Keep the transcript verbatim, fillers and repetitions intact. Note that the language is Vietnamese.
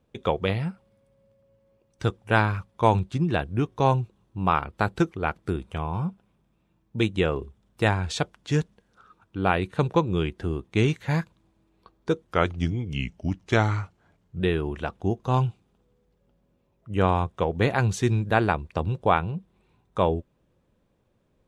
cậu bé. Thực ra con chính là đứa con mà ta thất lạc từ nhỏ. Bây giờ cha sắp chết, lại không có người thừa kế khác. Tất cả những gì của cha đều là của con. Do cậu bé ăn xin đã làm tổng quản, cậu